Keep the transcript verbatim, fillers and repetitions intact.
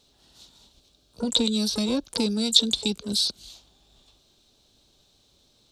Утренняя зарядка Imagine Fitness.